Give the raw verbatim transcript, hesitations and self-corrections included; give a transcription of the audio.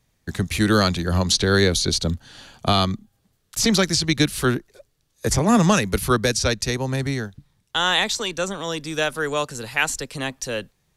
your computer onto your home stereo system. Um, seems like this would be good for, it's a lot of money, but for a bedside table maybe? Or uh, actually, it doesn't really do that very well because it has to connect to